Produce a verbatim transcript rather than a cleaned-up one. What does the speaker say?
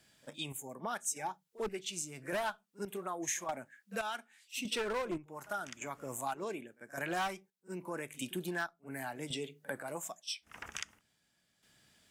informația, o decizie grea într-una ușoară, dar și ce rol important joacă valorile pe care le ai în corectitudinea unei alegeri pe care o faci.